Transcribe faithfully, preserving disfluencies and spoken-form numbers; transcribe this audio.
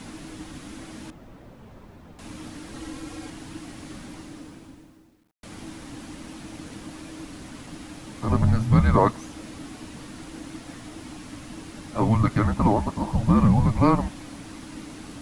انا بالنسبه لي العكس، اقول لك يعني انت لو عندك اخ صغير يقول لك لا